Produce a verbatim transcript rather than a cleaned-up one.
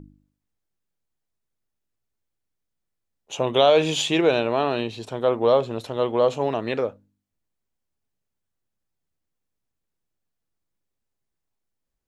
Son claves y sirven, hermano. Y si están calculados, si no están calculados, son una mierda.